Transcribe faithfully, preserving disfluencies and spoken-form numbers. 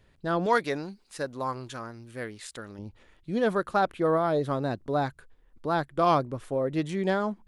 "Now, Morgan," said Long John very sternly, "you never clapped your eyes on that black, black dog before, did you now?